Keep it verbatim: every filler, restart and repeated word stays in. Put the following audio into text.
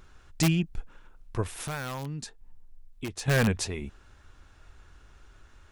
deep, profound eternity.